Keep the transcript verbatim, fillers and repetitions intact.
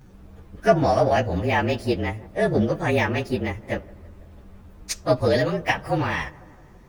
ก็หมอก็บอกให้ผมพยายามไม่คิดนะเออผมก็พยายามไม่คิดนะแต่พอเผลอแล้วมันกลับเข้ามา